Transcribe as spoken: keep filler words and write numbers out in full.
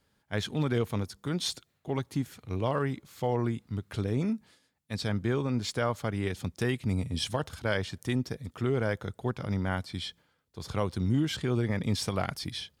Hij is onderdeel van het kunstcollectief Laurie Foley McLean en zijn beeldende stijl varieert van tekeningen in zwart-grijze tinten en kleurrijke korte animaties tot grote muurschilderingen en installaties.